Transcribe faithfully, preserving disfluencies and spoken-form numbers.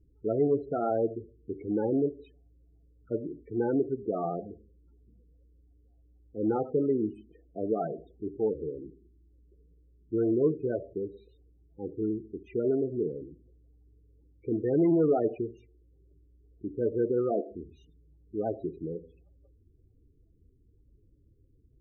laying aside the commandments of the commandments of God, and not the least aright before him, doing no justice unto the children of men, condemning the righteous because of their righteous, righteousness,